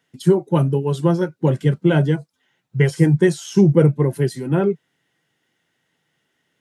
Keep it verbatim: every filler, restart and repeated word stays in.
De hecho, cuando vos vas a cualquier playa, ves gente súper profesional